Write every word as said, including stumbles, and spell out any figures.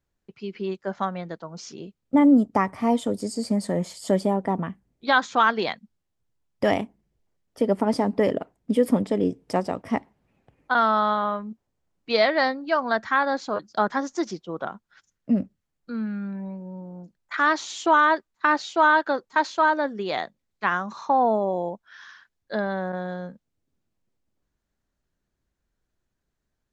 A P P 各方面的东西。那你打开手机之前首首先要干嘛？要刷脸。对，这个方向对了，你就从这里找找看。嗯，别人用了他的手，哦，他是自己租的。嗯，嗯，他刷他刷个他刷了脸，然后，嗯、